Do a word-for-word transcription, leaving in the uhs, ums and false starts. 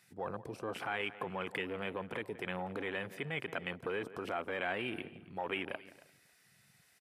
Bueno, pues los hay como el que yo me compré, que tiene un grill encima y que también puedes pues hacer ahí movidas.